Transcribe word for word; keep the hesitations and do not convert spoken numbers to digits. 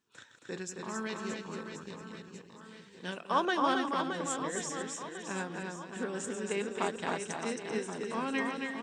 that is already now, to all my long-time listeners um, um, who are listening today to the podcast, it is an honor